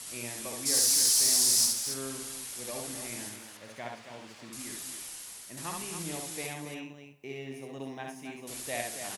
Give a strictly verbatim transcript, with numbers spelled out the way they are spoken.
And but we are a church family who serve with open hands as God has called us to here. And how many of you know family is a little messy, a little sad?